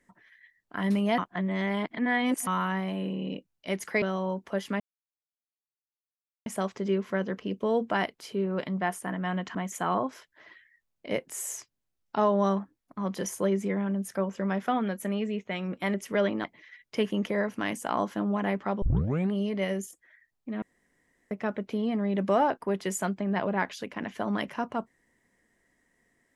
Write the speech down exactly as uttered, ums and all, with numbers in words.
I'm gonna get on it, and I I it's crazy. I will push my, myself to do for other people, but to invest that amount of time myself, it's oh well, I'll just lazy around and scroll through my phone. That's an easy thing, and it's really not taking care of myself. And what I probably need is, you know, a cup of tea and read a book, which is something that would actually kind of fill my cup up